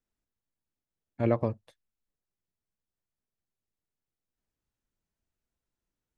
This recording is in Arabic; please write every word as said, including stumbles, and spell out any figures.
علاقات.